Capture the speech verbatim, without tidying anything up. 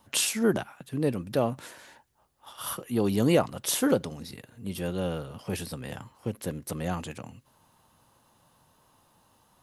吃的，就那种比较有营养的吃的东西，你觉得会是怎么样？会怎怎么样这种？